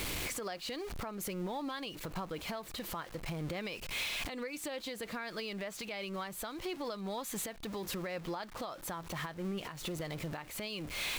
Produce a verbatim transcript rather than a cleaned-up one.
next election, promising more money for public health to fight the pandemic. And researchers are currently investigating why some people are more susceptible to rare blood clots after having the AstraZeneca vaccine.